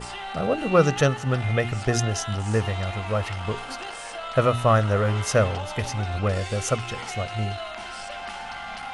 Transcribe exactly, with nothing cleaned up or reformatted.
I wonder whether gentlemen who make a business and a living out of writing books ever find their own selves getting in the way of their subjects like me.